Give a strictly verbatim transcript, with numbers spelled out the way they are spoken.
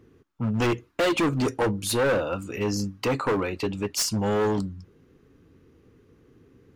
The edge of the obverse is decorated with small